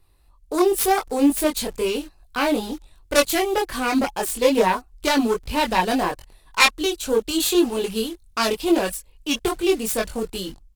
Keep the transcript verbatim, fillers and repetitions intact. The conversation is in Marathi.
उंच उंच छते आणि प्रचंड खांब असलेल्या त्या मोठ्या दालनात आपली छोटीशी मुलगी आणखीनच इटुकली दिसत होती.